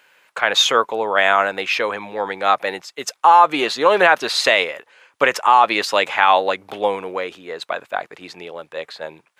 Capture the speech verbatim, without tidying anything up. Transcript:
kind of circle around, and they show him warming up, and it's it's obvious. You don't even have to say it, but it's obvious like how like blown away he is by the fact that he's in the Olympics, and